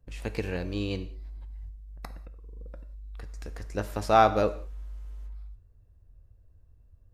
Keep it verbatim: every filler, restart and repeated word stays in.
مش فاكر مين. كانت كانت لفة صعبة.